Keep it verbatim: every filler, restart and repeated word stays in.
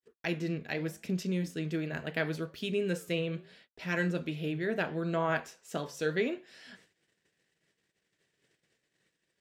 I didn't, I was continuously doing that. Like I was repeating the same patterns of behavior that were not self-serving.